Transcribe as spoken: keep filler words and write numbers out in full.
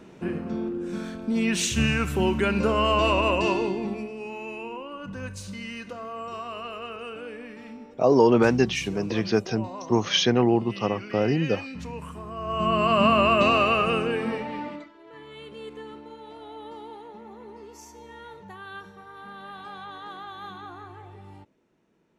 你是否感到我的期待? Allah onu ben de düşünüyorum. Ben direkt zaten profesyonel ordu taraftarıyım da.